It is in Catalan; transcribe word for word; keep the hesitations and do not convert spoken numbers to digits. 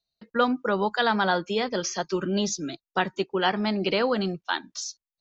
El plom provoca la malaltia del saturnisme, particularment greu en infants.